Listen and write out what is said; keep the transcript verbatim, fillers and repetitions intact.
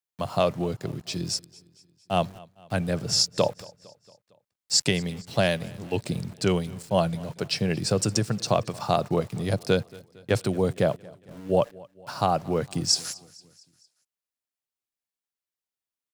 I'm a hard worker, which is um, I never stop scheming, planning, looking, doing, finding opportunity. So it's a different type of hard work, and you have to you have to work out what hard work is.